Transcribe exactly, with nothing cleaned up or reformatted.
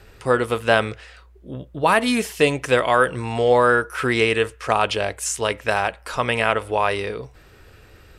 supportive of them. Why do you think there aren't more creative projects like that coming out of Y U?